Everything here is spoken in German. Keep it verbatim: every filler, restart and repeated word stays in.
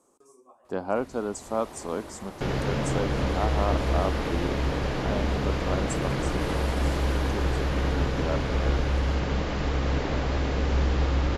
Der Halter des Fahrzeugs mit dem Kennzeichen H H A B hundertdreiundzwanzig